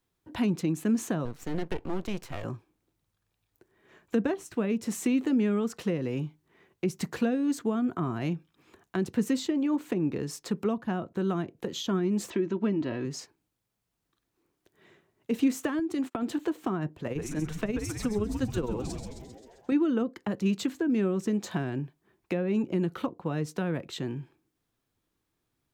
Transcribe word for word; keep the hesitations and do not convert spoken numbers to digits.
paintings themselves in a bit more detail. The best way to see the murals clearly is to close one eye and position your fingers to block out the light that shines through the windows. If you stand in front of the fireplace and face towards the door, we will look at each of the murals in turn, going in a clockwise direction.